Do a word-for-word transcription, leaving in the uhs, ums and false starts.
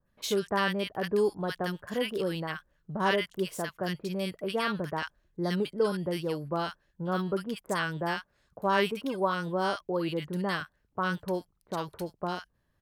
sultanate ꯑꯗꯨ ꯃꯇꯝ ꯈꯔꯒꯤ ꯑꯣꯏꯅ ꯚꯥꯔꯠꯀꯤ ꯁꯕꯀꯟꯇꯤꯅꯦꯟꯠ ꯑꯌꯥꯝꯕꯗ ꯂꯝꯃꯤꯠꯂꯣꯟꯗ ꯌꯧꯕ ꯉꯝꯕꯒꯤ ꯆꯥꯡꯗ ꯈ꯭ꯋꯥꯏꯗꯒꯤ ꯋꯥꯡꯕ ꯑꯣꯏꯔꯗꯨꯅ ꯄꯥꯛꯊꯣꯛ ꯆꯥꯎꯊꯣꯛꯄ